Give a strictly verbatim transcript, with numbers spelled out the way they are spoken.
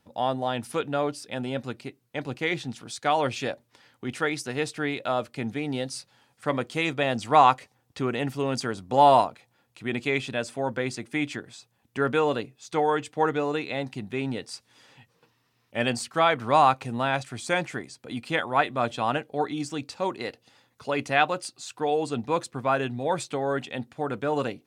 online footnotes, and the implica- implications for scholarship. We trace the history of convenience from a caveman's rock to an influencer's blog. Communication has four basic features: durability, storage, portability, and convenience. An inscribed rock can last for centuries, but you can't write much on it or easily tote it. Clay tablets, scrolls, and books provided more storage and portability.